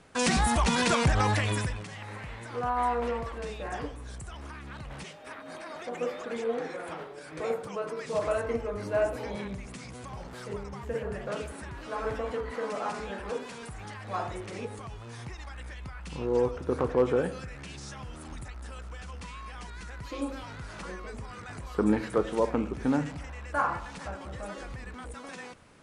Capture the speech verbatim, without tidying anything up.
La un'occhiale ho costruito poi ho trovato su apparati improvvisati l'hanno fatto a Milano. Guarda qui. Oh, che tatuaggio hai? Sì. Semnifică ceva pentru tine? Da, da.